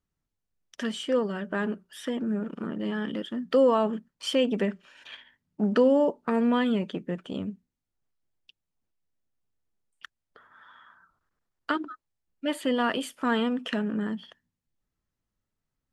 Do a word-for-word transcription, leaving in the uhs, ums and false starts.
Taşıyorlar. Ben sevmiyorum öyle yerleri. Doğu Av şey gibi. Doğu Almanya gibi diyeyim. Ama mesela İspanya mükemmel.